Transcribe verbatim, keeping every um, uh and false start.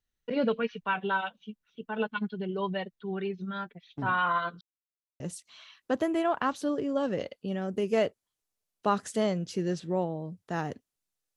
periodo poi si parla, si, si parla tanto dell'over-tourism che sta... Yes. But then they don't absolutely love it. You know, they get boxed into this role that